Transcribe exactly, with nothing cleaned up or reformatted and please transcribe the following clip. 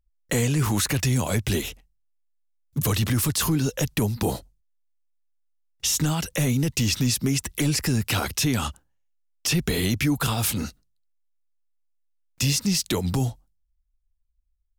Alle husker det øjeblik, hvor de blev fortryllet af Dumbo. Snart er en af Disneys mest elskede karakterer tilbage i biografen. Disneys Dumbo